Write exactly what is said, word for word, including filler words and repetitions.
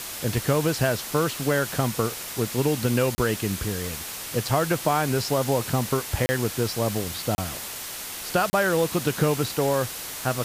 and Tecovas has first wear comfort with little to no break-in period. It's hard to find this level of comfort paired with this level of style. Stop by your local Tecovas store, have a